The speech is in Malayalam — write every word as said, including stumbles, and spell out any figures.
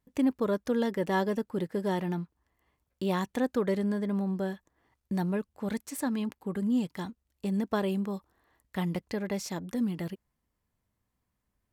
ത്തിന് പുറത്തുള്ള ഗതാഗതക്കുരുക്ക് കാരണം യാത്ര തുടരുന്നതിന് മുമ്പ് നമ്മൾ കുറച്ച് സമയം കുടുങ്ങിയേക്കാം എന്ന് പറയുമ്പോ കണ്ടക്ടറുടെ ശബ്ദം ഇടറി.